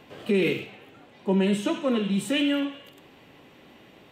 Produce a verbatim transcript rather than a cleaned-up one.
que comenzó con el diseño